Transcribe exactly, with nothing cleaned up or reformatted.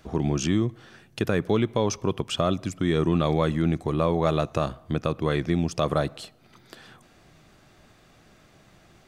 Χουρμουζίου και τα υπόλοιπα ως πρωτοψάλτης του Ιερού Ναού Αγίου Νικολάου Γαλατά, μετά του αηδήμου Σταυράκη.